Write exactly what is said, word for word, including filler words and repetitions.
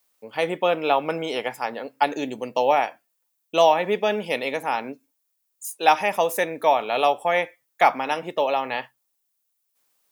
ให้พี่เปิ้ลแล้วมันมีเอกสารอย่างอันอื่นอยู่บนโต๊ะอ่ะรอให้พี่เปิ้ลเห็นเอกสารแล้วให้เขาเซ็นก่อนแล้วเราค่อยกลับมานั่งที่โต๊ะเรานะ